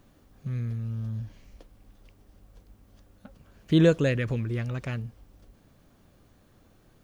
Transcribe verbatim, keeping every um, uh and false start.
อืมพี่เลือกเลยเดี๋ยวผมเลี้ยงแล้วกัน